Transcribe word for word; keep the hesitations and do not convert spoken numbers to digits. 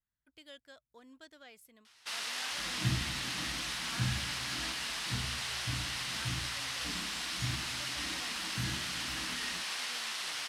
കുട്ടികൾക്ക് ഒൻപത് വയസ്സിനും പതിനാറ്